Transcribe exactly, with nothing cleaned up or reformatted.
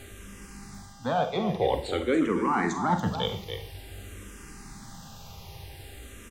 Their imports are going to rise rapidly.